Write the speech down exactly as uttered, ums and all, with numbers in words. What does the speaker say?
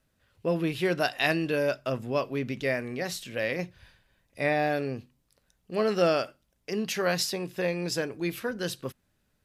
Well, we hear the end uh, of what we began yesterday, and one of the interesting things, and we've heard this before,